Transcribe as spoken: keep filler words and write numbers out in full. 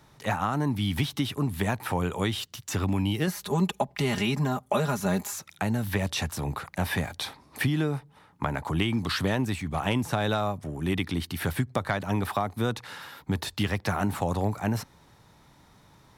erahnen, wie wichtig und wertvoll euch die Zeremonie ist und ob der Redner eurerseits eine Wertschätzung erfährt. Viele meiner Kollegen beschweren sich über Einzeiler, wo lediglich die Verfügbarkeit angefragt wird, mit direkter Anforderung eines